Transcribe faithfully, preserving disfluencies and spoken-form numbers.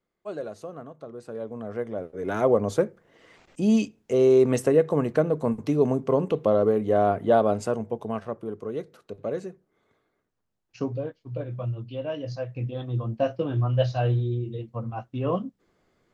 o el de la zona, ¿no? Tal vez hay alguna regla del agua, no sé. Y eh, me estaría comunicando contigo muy pronto para ver ya, ya avanzar un poco más rápido el proyecto, ¿te parece? Súper, súper. Cuando quieras, ya sabes que tienes mi contacto, me mandas ahí la información